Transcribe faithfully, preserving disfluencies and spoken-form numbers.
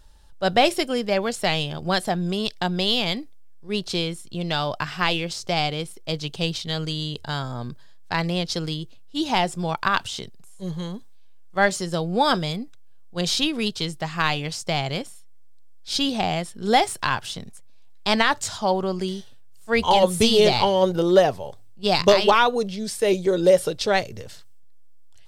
But basically they were saying once a man, a man reaches, you know, a higher status educationally, um, financially, he has more options. Mm-hmm. Versus a woman, when she reaches the higher status, she has less options. And I totally freaking on see being that. On the level. Yeah. But I, why would you say you're less attractive?